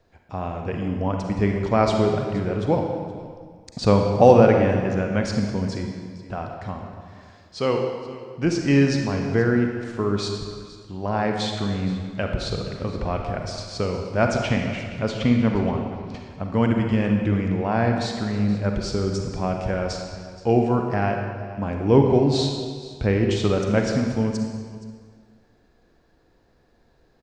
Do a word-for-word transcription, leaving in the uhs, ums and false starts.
uh, that you want to be taking a class with, I do that as well. So all of that again is at Mexican Fluency dot com. So this is my very first live stream episode of the podcast. So that's a change. That's change number one. I'm going to begin doing live stream episodes of the podcast over at my locals page. So that's Mexican Fluency.